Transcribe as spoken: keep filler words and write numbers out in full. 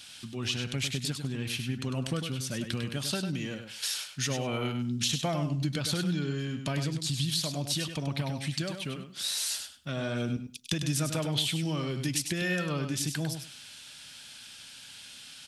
Bon, je n'irai pas jusqu'à dire qu'on irait filmer Pôle emploi, tu vois, ça épeuré personne, mais euh, genre, euh, je sais pas, un groupe de personnes, euh, par exemple, qui vivent sans mentir pendant quarante-huit heures, tu vois. Euh, peut-être des interventions euh, d'experts, euh, des séquences